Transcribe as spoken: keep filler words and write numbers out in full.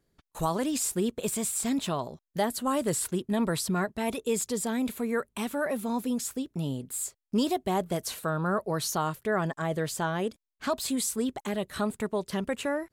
Quality sleep is essential. That's why the Sleep Number Smart Bed is designed for your ever-evolving sleep needs. Need a bed that's firmer or softer on either side? Helps you sleep at a comfortable temperature?